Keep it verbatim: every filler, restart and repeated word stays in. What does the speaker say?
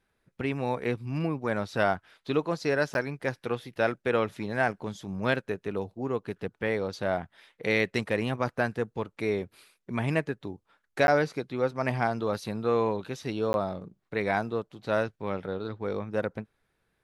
Primo, es muy bueno, o sea, tú lo consideras alguien castroso y tal, pero al final, con su muerte, te lo juro que te pega, o sea, eh, te encariñas bastante porque, imagínate tú, cada vez que tú ibas manejando, haciendo, qué sé yo, ah, pregando, tú sabes, por alrededor del juego, de repente